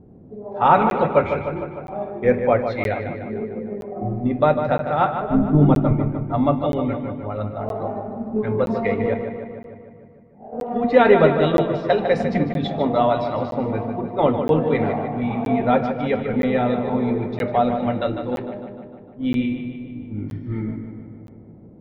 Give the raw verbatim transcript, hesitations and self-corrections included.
ధార్మిక పరిషత్ ఏర్పాటు చేయాలి. నిబద్ధత, మతం మీద నమ్మకం ఉన్నటువంటి వాళ్ళ దాంట్లో మెంబర్స్గా అయ్యాలి. పూజారి వర్గంలో ఒక సెల్ఫ్ ఎస్టీమ్ తీసుకొని రావాల్సిన అవసరం లేదు. పూర్తిగా వాళ్ళు కోల్పోయినారు. ఈ ఈ రాజకీయ ప్రమేయాలతో, ఈ వచ్చే పాలక మండలతో, ఈ